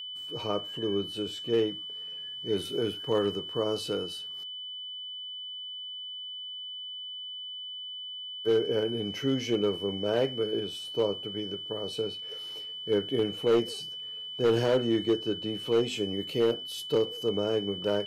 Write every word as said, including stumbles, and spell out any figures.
hot fluids escape is, is part of the process. An intrusion of a magma is thought to be the process. It inflates, then how do you get the deflation? You can't stuff the magma back